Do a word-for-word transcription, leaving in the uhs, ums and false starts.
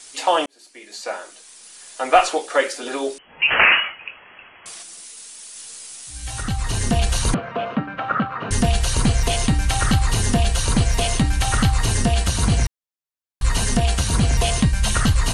times the speed of sound. And that's what creates the little